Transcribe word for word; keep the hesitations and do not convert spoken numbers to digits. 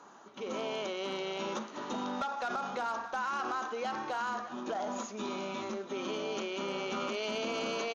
Babka, babka, ta matriarka, bless me.